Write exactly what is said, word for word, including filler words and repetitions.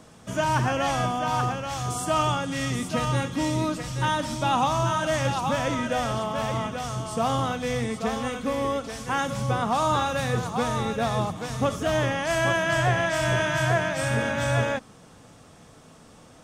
زهرا سالی که نکوست از بهارش پیدا، سالی که نکوست از بهارش پیدا. حسین